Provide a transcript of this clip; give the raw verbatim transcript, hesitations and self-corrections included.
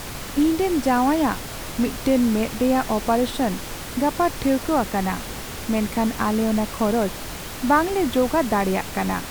ᱤᱧ ᱨᱮᱱ ᱡᱟᱶᱟᱭᱟᱜ ᱢᱤᱫᱴᱟᱝ ᱢᱮᱫ ᱨᱮᱭᱟᱜ ᱚᱯᱟᱨᱮᱥᱚᱱ ᱜᱟᱯᱟ ᱴᱷᱟᱹᱣᱠᱟᱹ ᱟᱠᱟᱱᱟ, ᱢᱮᱱᱠᱷᱟᱱ ᱟᱞᱮ ᱚᱱᱟ ᱠᱷᱚᱨᱚᱪ ᱵᱟᱝᱞᱮ ᱡᱚᱜᱟᱲ ᱫᱟᱲᱮᱭᱟᱜ ᱠᱟᱱᱟ ᱾